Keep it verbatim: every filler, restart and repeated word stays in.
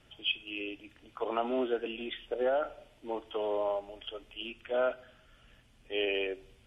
specie di, di, di cornamusa dell'Istria, molto, molto antica, e